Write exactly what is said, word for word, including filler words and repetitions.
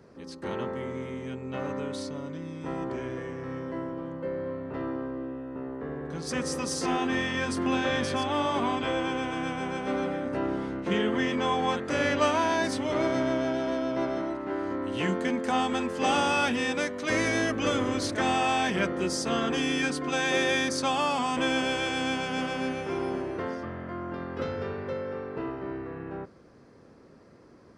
It's gonna be another sunny day, 'cause it's the sunniest place on earth. Here we know what daylight's worth. You can come and fly in a clear blue sky at the sunniest place on earth.